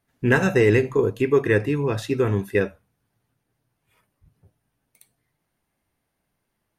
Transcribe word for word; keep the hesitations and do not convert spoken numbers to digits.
Nada de elenco o equipo creativo ha sido anunciado.